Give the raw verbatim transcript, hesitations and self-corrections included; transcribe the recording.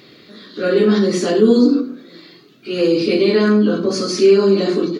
problemas de salud que generan los pozos ciegos y la